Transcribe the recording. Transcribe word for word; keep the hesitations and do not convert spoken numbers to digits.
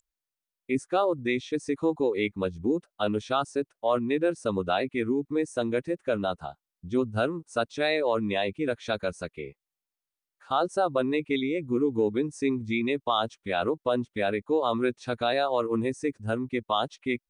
इसका उद्देश्य सिखों को एक मजबूत, अनुशासित और निडर समुदाय के रूप में संगठित करना था, जो धर्म, सच्चाई और न्याय की रक्षा कर सके। खालसा बनने के लिए गुरु गोबिंद सिंह जी ने पांच प्यारों पंच प्यारे को अमृत छकाया और उन्हें सिख धर्म के पांच के